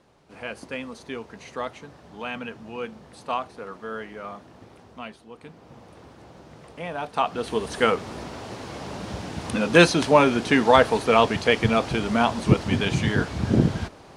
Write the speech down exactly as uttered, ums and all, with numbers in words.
It has stainless steel construction, laminate wood stocks that are very uh, nice looking. And I topped this with a scope. Now, this is one of the two rifles that I'll be taking up to the mountains with me this year.